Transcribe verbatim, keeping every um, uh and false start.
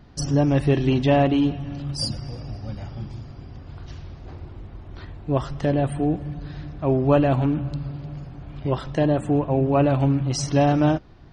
أسلم في الرجال واختلفوا أولهم واختلفوا أولهم إسلاما